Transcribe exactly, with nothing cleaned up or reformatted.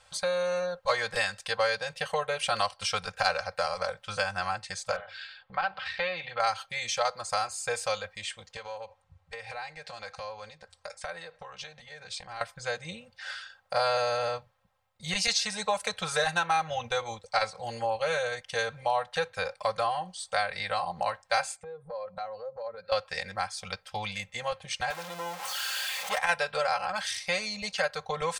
بایودنت که بایودنت یه خورده شناخته شده تره، حداقل تو ذهن من چیز داره. من خیلی وقت پیش، شاید مثلا سه سال پیش بود که با بهرنگ تونه کاوانی سر یه پروژه دیگه داشتیم حرف می‌زدیم، یه چیزی گفت که تو ذهن من مونده بود از اون موقع که مارکت آدامس در ایران مارکت دست در واقع واردات، یعنی محصول تولیدی ما توش نداریم و یه عدد و رقم خیلی کت و کلفت